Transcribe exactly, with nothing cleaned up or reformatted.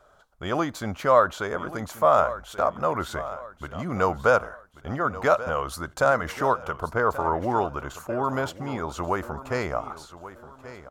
The elites in charge say everything's fine, stop noticing, but you know better. And your gut knows that time is short to prepare for a world that is four missed meals away from chaos.